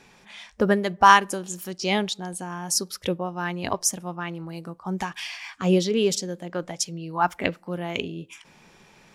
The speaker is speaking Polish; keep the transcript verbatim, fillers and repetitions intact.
to będę bardzo wdzięczna za subskrybowanie, obserwowanie mojego konta. A jeżeli jeszcze do tego dacie mi łapkę w górę i